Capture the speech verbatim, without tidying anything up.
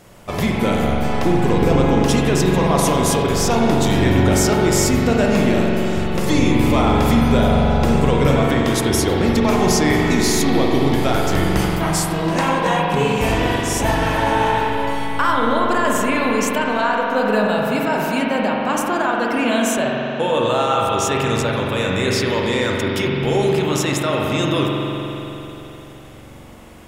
A Vida, um programa com dicas e informações sobre saúde, educação e cidadania. Viva a Vida, um programa feito especialmente para você e sua comunidade. Pastoral da Criança. Alô Brasil, está no ar o programa Viva a Vida da Pastoral da Criança. Olá, você que nos acompanha neste momento, que bom que você está ouvindo